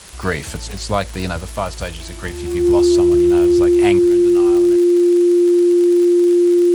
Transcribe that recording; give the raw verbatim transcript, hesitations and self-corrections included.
grief. It's it's like the you know the five stages of grief if you've lost someone. You know, it's like anger and denial.